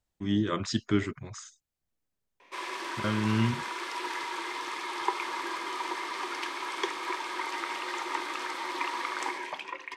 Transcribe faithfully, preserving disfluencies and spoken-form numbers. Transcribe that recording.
Oui, un petit peu, je pense. Euh,